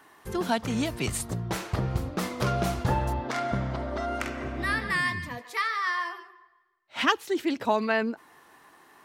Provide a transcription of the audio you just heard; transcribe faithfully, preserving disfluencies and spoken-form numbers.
du heute hier bist. Nana, ciao, ciao. Herzlich willkommen.